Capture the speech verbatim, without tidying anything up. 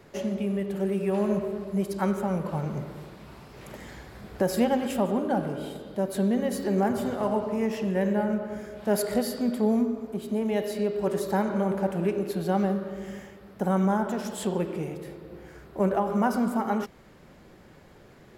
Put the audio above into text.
Menschen, die mit Religion nichts anfangen konnten. Das wäre nicht verwunderlich, da zumindest in manchen europäischen Ländern das Christentum, ich nehme jetzt hier Protestanten und Katholiken zusammen, dramatisch zurückgeht und auch Massenveranstaltungen